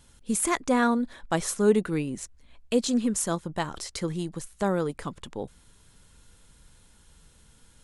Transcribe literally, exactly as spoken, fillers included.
He sat down by slow degrees, edging himself about till he was thoroughly comfortable.